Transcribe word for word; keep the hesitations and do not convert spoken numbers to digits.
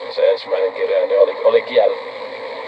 Se ensimmäinen kirja, niin oli, oli kiel.